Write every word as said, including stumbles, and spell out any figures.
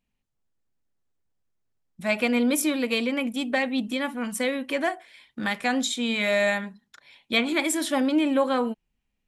فكان الميسيو اللي جاي لنا جديد بقى بيدينا فرنساوي وكده، ما كانش آه، يعني احنا لسه مش فاهمين اللغة